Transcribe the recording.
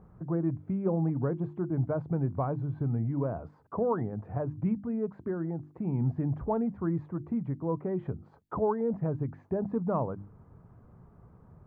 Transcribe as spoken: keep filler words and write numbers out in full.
Integrated fee-only registered investment advisors in the U S, Corient has deeply experienced teams in twenty-three strategic locations. Corient has extensive knowledge